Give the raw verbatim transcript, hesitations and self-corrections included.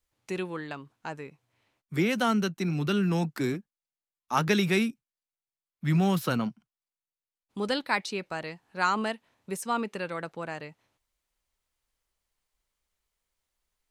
திருவுள்ளம் அது. வேதாந்தத்தின் முதல் நோக்கு அகலிகை விமோசனம். முதல் காட்சியை பாரு. ராமர் விஸ்வாமித்திரரோட போறாரு.